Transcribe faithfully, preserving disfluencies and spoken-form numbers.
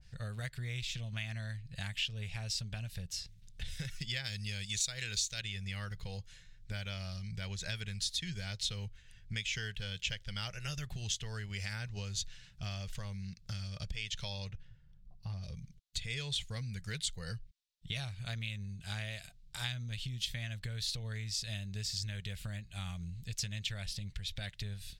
or recreational manner actually has some benefits. Yeah, and you know, you cited a study in the article that um, that was evidence to that, so make sure to check them out. Another cool story we had was uh, from uh, a page called um, Tales from the Grid Square. Yeah, I mean, I, I'm a huge fan of ghost stories, and this is no different. Um, it's an interesting perspective